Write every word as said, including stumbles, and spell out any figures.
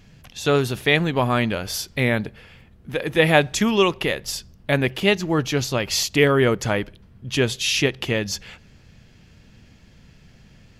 So there's a family behind us, and th- they had two little kids, and the kids were just like stereotype, just shit kids.